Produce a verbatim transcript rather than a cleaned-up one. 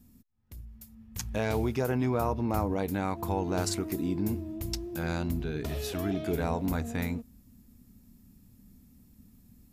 Uh, we got a new album out right now called Last Look at Eden, and uh, it's a really good album, I think.